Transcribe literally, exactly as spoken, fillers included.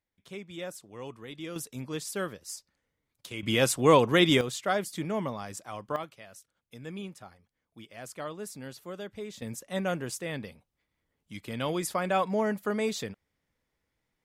K B S World Radio's English service. K B S World Radio strives to normalize our broadcast. In the meantime, we ask our listeners for their patience and understanding. You can always find out more information